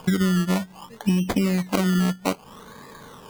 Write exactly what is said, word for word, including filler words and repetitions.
indirimbo twigire kubona ko